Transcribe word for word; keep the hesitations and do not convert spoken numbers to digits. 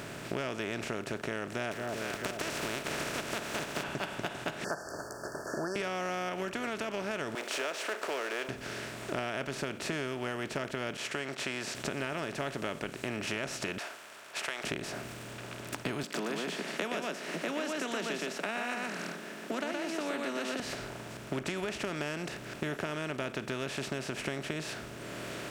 Well, the intro took care of that uh, this week. we are uh, we're doing a double header. We just recorded uh, episode two where we talked about string cheese. Not only talked about, but ingested string cheese. It was delicious. It was. It was, it was, it was delicious. delicious. Uh, would I use the word delicious? Would, do you wish to amend your comment about the deliciousness of string cheese?